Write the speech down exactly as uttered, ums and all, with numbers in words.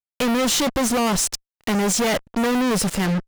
Emil's ship is lost, and as yet no news of him.